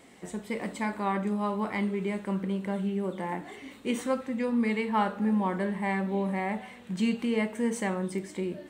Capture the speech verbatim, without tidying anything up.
सबसे अच्छा कार्ड जो है वो एनवीडिया कंपनी का ही होता है। इस वक्त जो मेरे हाथ में मॉडल है वो है G T x seven sixty.